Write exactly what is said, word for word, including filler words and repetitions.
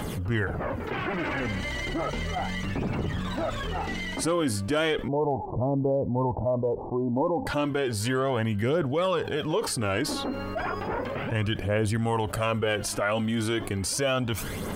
beer. So is Diet Mortal Kombat, Mortal Kombat three, Mortal Kombat Zero any good? Well, it, it looks nice. And it has your Mortal Kombat style music and sound